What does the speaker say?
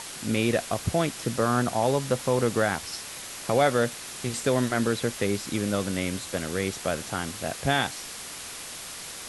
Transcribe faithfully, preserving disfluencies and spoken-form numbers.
made a point to burn all of the photographs. However, he still remembers her face even though the name's been erased by the time that passed.